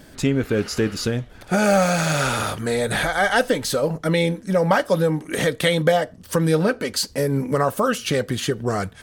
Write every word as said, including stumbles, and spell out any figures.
team if they had stayed the same? Ah, man, I, I think so. I mean, you know, Michael and them had came back from the Olympics and when our first championship run.